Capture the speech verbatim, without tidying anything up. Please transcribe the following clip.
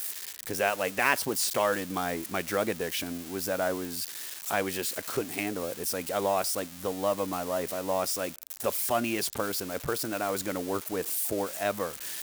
Because that, like, that's what started my, my drug addiction, was that I was, I was just, I couldn't handle it. It's like I lost, like, the love of my life. I lost, like, the funniest person, my person that I was going to work with forever.